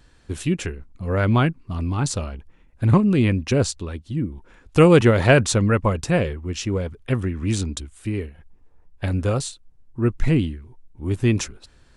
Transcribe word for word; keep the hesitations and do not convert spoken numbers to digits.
the future, or I might, on my side, and only in jest like you, throw at your head some repartee which you have every reason to fear, and thus repay you with interest.